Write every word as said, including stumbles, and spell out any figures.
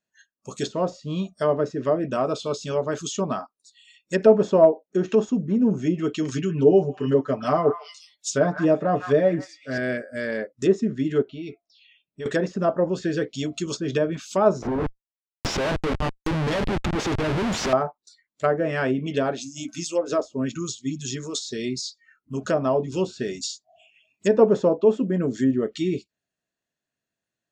porque só assim ela vai ser validada, só assim ela vai funcionar. Então, pessoal, eu estou subindo um vídeo aqui, um vídeo novo para o meu canal, certo? E através é, é, desse vídeo aqui, eu quero ensinar para vocês aqui o que vocês devem fazer, certo? O método que vocês devem usar para ganhar aí milhares de visualizações dos vídeos de vocês no canal de vocês. Então, pessoal, estou subindo um vídeo aqui